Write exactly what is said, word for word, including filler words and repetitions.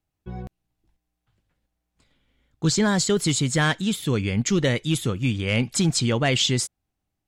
古希腊修辞学家伊索原著的《伊索寓言》近期由外师